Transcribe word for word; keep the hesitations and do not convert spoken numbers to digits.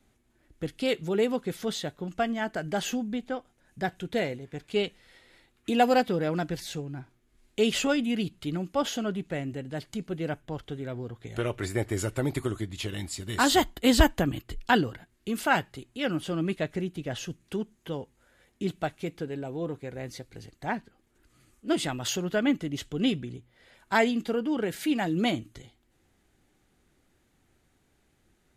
perché volevo che fosse accompagnata da subito da tutele, perché il lavoratore è una persona e i suoi diritti non possono dipendere dal tipo di rapporto di lavoro che ha. Però, Presidente, è esattamente quello che dice Renzi adesso. Esat- esattamente. Allora, infatti, io non sono mica critica su tutto il pacchetto del lavoro che Renzi ha presentato. Noi siamo assolutamente disponibili a introdurre finalmente